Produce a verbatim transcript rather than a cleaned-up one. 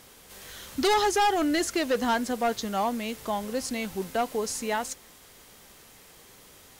दो हज़ार उन्नीस के विधानसभा चुनाव में कांग्रेस ने हुड्डा को सियासी